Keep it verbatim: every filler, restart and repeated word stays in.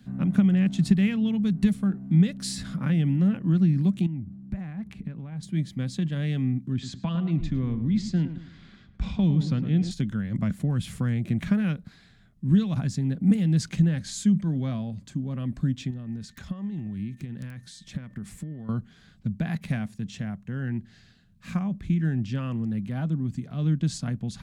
I'm coming at you today a little bit different mix. I am not really looking back at last week's message. I am responding to a recent post on Instagram by Forrest Frank and kind of realizing that, man, this connects super well to what I'm preaching on this coming week in Acts chapter four, the back half of the chapter, and how Peter and John, when they gathered with the other disciples,